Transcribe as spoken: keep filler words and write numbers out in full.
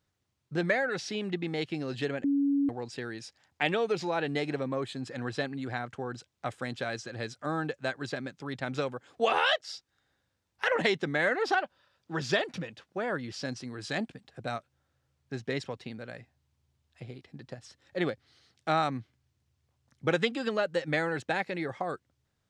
The Mariners seem to be making a legitimate World Series. I know there's a lot of negative emotions and resentment you have towards a franchise that has earned that resentment three times over. What? I don't hate the Mariners. I don't... Resentment? Where are you sensing resentment about this baseball team that I, I hate and detest? Anyway, um, but I think you can let the Mariners back into your heart